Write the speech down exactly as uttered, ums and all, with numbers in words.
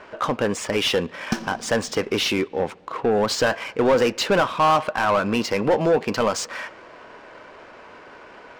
compensation uh, sensitive issue, of course. Uh, it was a two and a half hour meeting. What more can you tell us?